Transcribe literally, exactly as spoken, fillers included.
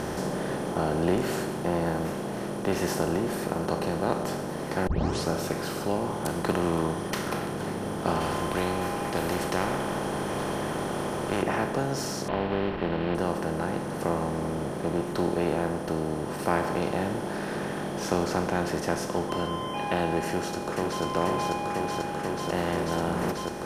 uh, lift, and this is the lift I'm talking about. And it's the sixth floor. I'm going to uh, bring the lift down. It happens always in the middle of the night, from maybe two A M to five A M So sometimes it just open and refuse to close the doors and close and close and uh,